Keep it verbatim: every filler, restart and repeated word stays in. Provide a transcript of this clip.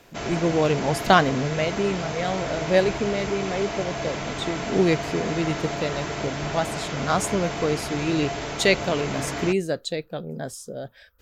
I govorimo o stranim medijima, jel, velikim medijima i upravo to. Znači, uvijek vidite te nekakve bombastične naslove koji su ili čekali nas kriza, čekali nas